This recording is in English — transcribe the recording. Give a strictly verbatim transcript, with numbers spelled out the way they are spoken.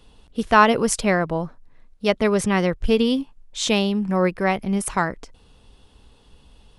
He thought it was terrible, yet there was neither pity, shame, nor regret in his heart.